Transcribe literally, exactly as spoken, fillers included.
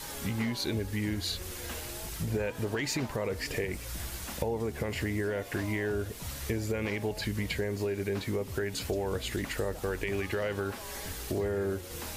use and abuse that the racing products take all over the country year after year is then able to be translated into upgrades for a street truck or a daily driver, where